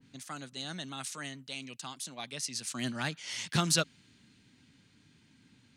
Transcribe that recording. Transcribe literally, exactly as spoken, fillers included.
in front of them, and my friend Daniel Thompson, well, I guess he's a friend, right, comes up